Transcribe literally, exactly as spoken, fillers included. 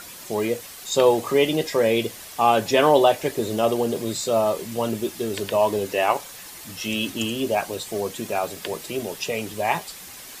for you. So creating a trade. Uh, General Electric is another one that was uh, one that was a dog in the Dow. G E, that was for two thousand fourteen. We'll change that.